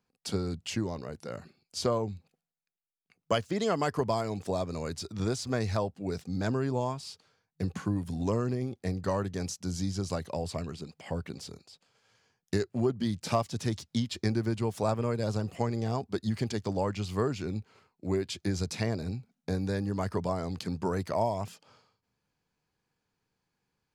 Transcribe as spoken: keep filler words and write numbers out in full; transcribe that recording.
to chew on right there. So by feeding our microbiome flavonoids, this may help with memory loss, improve learning, and guard against diseases like Alzheimer's and Parkinson's. It would be tough to take each individual flavonoid, as I'm pointing out, but you can take the largest version, which is a tannin, and then your microbiome can break off